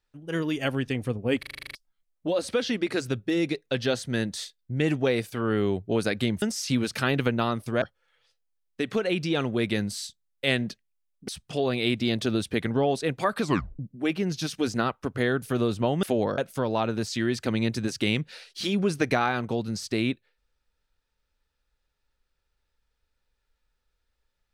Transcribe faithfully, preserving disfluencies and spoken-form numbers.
literally everything for the Lakers. Well, especially because the big adjustment midway through, what was that game? He was kind of a non-threat. They put A D on Wiggins and pulling A D into those pick and rolls, in part because Wiggins just was not prepared for those moments for, for a lot of the series coming into this game. He was the guy on Golden State